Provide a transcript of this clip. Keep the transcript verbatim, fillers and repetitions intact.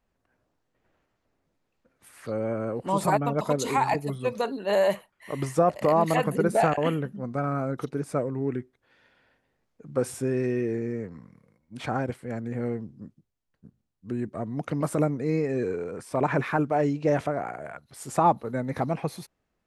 ف ما هو وخصوصا ساعات ما مع بتاخدش غفل حقك الهبوس ده. فبتفضل آه، بالظبط اه، ما انا كنت مخزن لسه بقى. هقول لك، ما ده انا كنت لسه هقوله لك. بس آه، مش عارف يعني، هو بيبقى ممكن مثلا ايه، آه، صلاح الحال بقى يجي فجأة، بس صعب يعني كمان حسوس